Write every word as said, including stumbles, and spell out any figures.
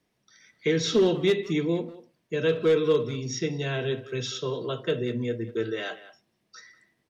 E il suo obiettivo era quello di insegnare presso l'Accademia di Belle Arti.